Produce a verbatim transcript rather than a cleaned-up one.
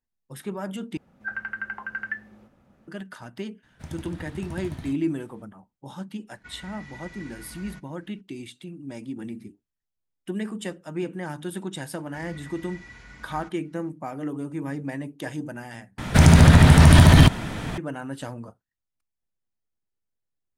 उसके बाद जो अगर खाते तो तुम कहते कि भाई डेली मेरे को बनाओ। बहुत ही अच्छा, बहुत ही लजीज, बहुत ही टेस्टी मैगी बनी थी। तुमने कुछ अप- अभी अपने हाथों से कुछ ऐसा बनाया है जिसको तुम खा के एकदम पागल हो गए हो कि भाई मैंने क्या ही बनाया है, मैं भी बनाना चाहूंगा।